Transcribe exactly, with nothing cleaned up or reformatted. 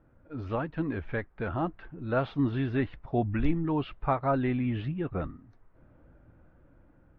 Seiteneffekte hat, lassen sie sich problemlos parallelisieren.